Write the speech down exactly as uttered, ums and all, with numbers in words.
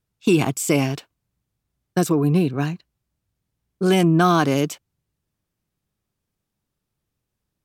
he had said. That's what we need, right? Lynn nodded.